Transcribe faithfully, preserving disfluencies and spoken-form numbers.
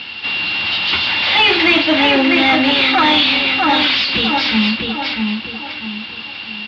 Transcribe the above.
Please leave the room, Nanny. I must speak to him.